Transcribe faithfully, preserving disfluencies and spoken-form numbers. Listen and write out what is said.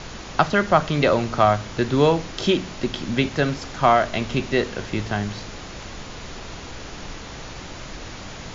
After parking their own car, the duo keyed the victim's car and kicked it a few times.